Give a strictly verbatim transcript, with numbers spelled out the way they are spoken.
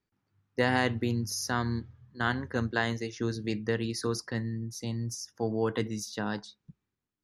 There had been some non-compliance issues with the resource consents for water discharge.